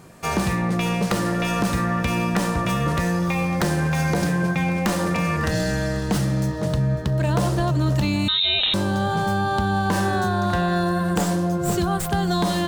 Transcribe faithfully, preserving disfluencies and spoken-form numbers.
Правда внутри нас, все остальное